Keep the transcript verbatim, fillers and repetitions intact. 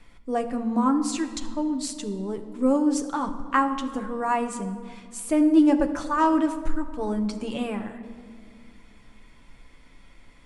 Like a monster toadstool, it rose up out of the horizon, sending up a cloud of purple into the air.